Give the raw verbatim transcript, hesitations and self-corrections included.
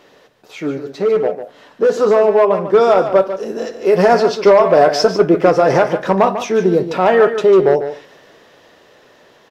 through the table. This is all well and good, but it has its drawbacks simply because I have to come up through the entire table